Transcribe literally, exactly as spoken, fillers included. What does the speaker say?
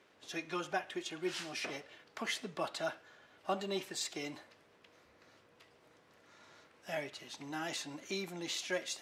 so it goes back to its original shape. Push the butter underneath the skin. There it is, nice and evenly stretched